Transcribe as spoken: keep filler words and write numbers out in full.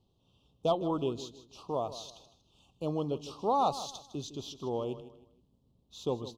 That word is trust. And when the trust is destroyed, so was